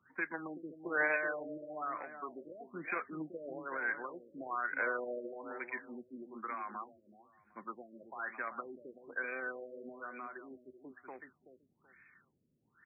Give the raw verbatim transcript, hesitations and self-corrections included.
Op dit moment is er uh, maar op de bedrijf niet, niet heel erg leuk, maar uh, eigenlijk is het natuurlijk een drama. Want we zijn al vijf jaar bezig uh, naar de eerste voetstop.